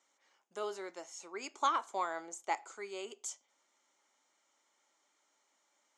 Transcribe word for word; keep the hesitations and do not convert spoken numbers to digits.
Those are the three platforms that create